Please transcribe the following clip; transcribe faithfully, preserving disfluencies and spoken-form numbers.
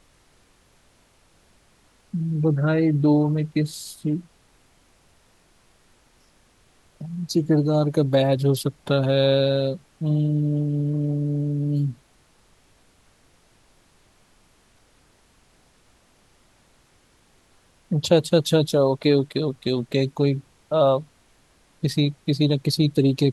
बधाई दो में किस कौन सी किरदार का बैज हो सकता है? हम्म, अच्छा अच्छा अच्छा अच्छा, ओके ओके ओके ओके, कोई आ, किसी किसी न किसी तरीके